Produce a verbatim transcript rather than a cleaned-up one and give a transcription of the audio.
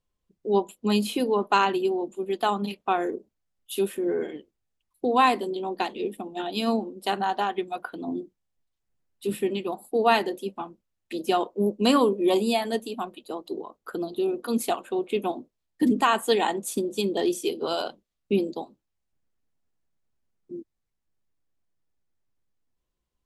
我没去过巴黎，我不知道那块儿就是户外的那种感觉是什么样。因为我们加拿大这边可能就是那种户外的地方比较无没有人烟的地方比较多，可能就是更享受这种跟大自然亲近的一些个运动。